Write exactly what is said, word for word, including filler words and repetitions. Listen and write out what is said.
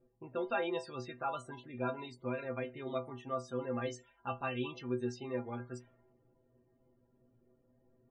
Então tá aí, né, se você tá bastante ligado na história, né, vai ter uma continuação, né, mais aparente, eu vou dizer assim, né, agora com esse